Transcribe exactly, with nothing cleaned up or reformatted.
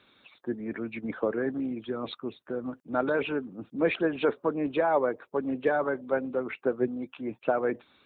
z tymi ludźmi chorymi i w związku z tym należy myśleć, że w poniedziałek, w poniedziałek będą już te wyniki całej